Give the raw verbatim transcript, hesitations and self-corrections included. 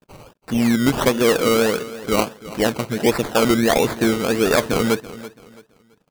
die Mittlere, äh, ja, die einfach eine große Freude mir auslösen, also erstmal mit